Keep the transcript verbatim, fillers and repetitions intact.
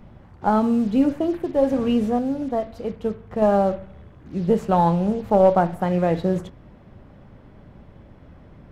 Um, do you think that there's a reason that it took uh, this long for Pakistani writers to